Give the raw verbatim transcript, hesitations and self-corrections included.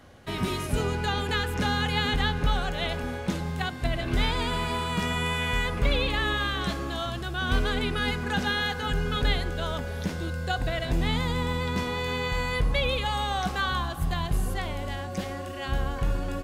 Hai vissuto una storia d'amore tutta per me, mia, non ho mai, mai provato un momento tutto per me, mio, ma stasera verrà.